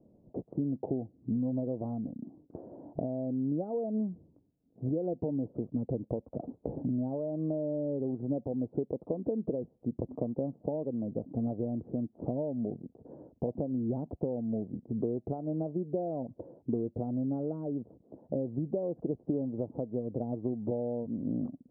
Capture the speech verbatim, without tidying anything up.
odcinku numerowanym. E, miałem wiele pomysłów na ten podcast. Miałem e, różne pomysły pod kątem treści, pod kątem formy. Zastanawiałem się, co omówić. Potem jak to omówić. Były plany na wideo, były plany na live. E, wideo skreśliłem w zasadzie od razu, bo